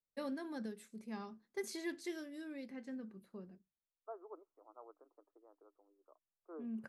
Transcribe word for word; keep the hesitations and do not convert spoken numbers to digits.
没有那么的出挑。但其实这个 Yuri 他真的不错的。那如果你喜欢他，我真挺推荐这个综艺的。就是嗯，